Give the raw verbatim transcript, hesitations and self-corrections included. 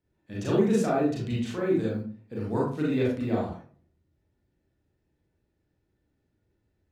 until he decided to betray them and work for the F B I.